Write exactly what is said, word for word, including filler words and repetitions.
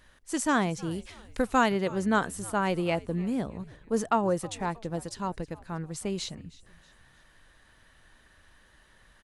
Society, provided it was not society at the mill, was always attractive as a topic of conversation.